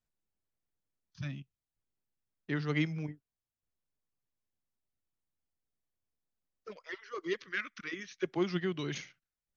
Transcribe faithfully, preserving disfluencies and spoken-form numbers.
Sim. Eu joguei muito. Então, eu joguei primeiro o três, depois joguei o dois.